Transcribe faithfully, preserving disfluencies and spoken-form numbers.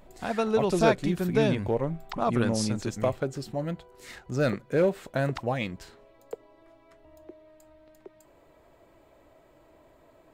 I have a little After fact that, even if then. Unicorn, you don't need the stuff me. at this moment. Then Earth and Wind.